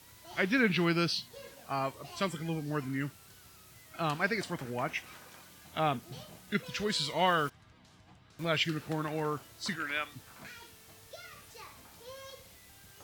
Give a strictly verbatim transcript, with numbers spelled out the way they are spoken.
I did enjoy this. Uh, sounds like a little bit more than you. Um, I think it's worth a watch. Um, if the choices are Last Unicorn or Secret M,